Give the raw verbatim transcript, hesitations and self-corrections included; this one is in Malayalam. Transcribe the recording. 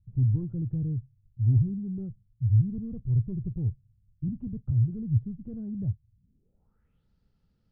ഫുട്ബോൾ കളിക്കാരെ ഗുഹയിൽ നിന്ന് ജീവനോടെ പുറത്തെടുത്തപ്പോ എനിക്ക് എന്റെ കണ്ണുകളെ വിശ്വസിക്കാനായില്ല.